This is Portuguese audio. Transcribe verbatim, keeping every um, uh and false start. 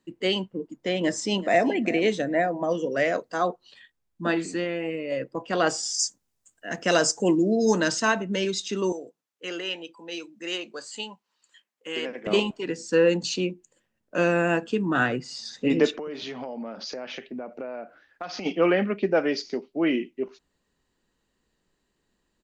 templo que tem, assim, é uma igreja, né? Um mausoléu, tal, mas é com aquelas, aquelas colunas, sabe? Meio estilo helênico, meio grego, assim. É bem interessante. Uh, que mais? E gente? Depois de Roma, você acha que dá para... Assim, eu lembro que da vez que eu fui, eu